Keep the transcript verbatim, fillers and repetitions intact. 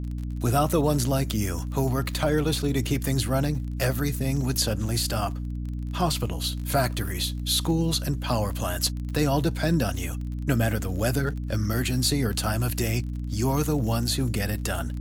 Without the ones like you, who work tirelessly to keep things running, everything would suddenly stop. Hospitals, factories, schools, and power plants, they all depend on you. No matter the weather, emergency, or time of day, you're the ones who get it done.